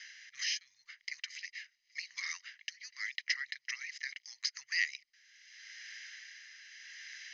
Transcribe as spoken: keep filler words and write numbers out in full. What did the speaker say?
No so beautifully. Meanwhile, do you mind trying to drive that ox away?